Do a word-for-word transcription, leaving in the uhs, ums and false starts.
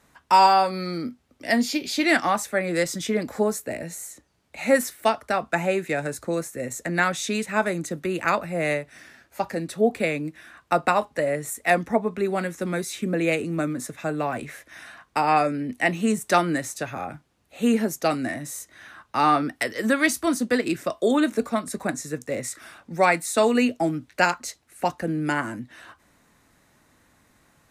Um, and she, she didn't ask for any of this and she didn't cause this. His fucked up behaviour has caused this. And now she's having to be out here fucking talking about this and probably one of the most humiliating moments of her life. Um, and he's done this to her. He has done this. Um, the responsibility for all of the consequences of this rides solely on that fucking man.